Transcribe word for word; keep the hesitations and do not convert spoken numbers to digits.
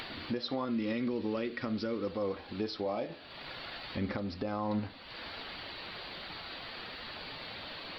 This one, the angle of the light comes out about this wide and comes down